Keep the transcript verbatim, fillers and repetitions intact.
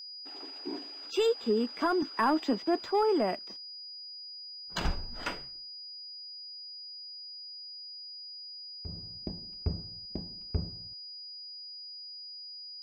Cheeky comes out of the toilet.